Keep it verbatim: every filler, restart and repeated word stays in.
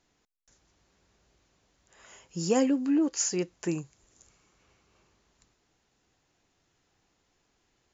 я люблю цветы